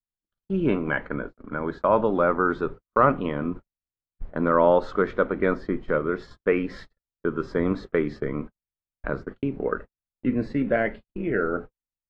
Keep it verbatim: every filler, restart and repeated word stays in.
keying mechanism. Now we saw the levers at the front end, and they're all squished up against each other, spaced to the same spacing as the keyboard. You can see back here